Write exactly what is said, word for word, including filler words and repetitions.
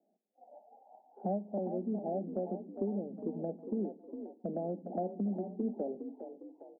has already had that experience with Messi, and now it's happening with people.